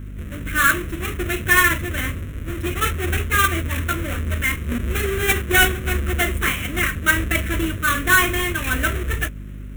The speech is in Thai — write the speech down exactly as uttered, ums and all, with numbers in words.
มึงถามคิดว่ากูไม่กล้าใช่ไหมมึงคิดว่ากูไม่กล้าไปฟ้องตำรวจใช่ไหมมึงเงินเยอะเงินกูเป็นแสนเนี่ยมันเป็นคดีความได้แน่นอนแล้วมึงก็จะ